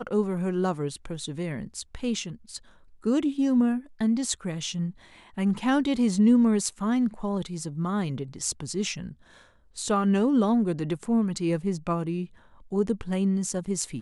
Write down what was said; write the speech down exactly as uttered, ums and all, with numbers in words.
over her lover's perseverance, patience, good humour, and discretion, and counted his numerous fine qualities of mind and disposition, saw no longer the deformity of his body or the plainness of his features.